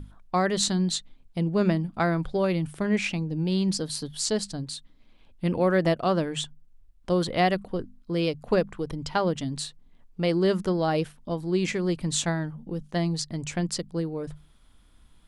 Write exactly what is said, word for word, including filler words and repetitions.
artisans, and women are employed in furnishing the means of subsistence in order that others, those adequately equipped with intelligence, may live the life of leisurely concern with things intrinsically worth